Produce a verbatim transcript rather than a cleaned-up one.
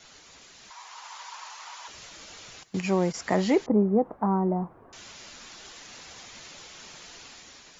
джой скажи привет аля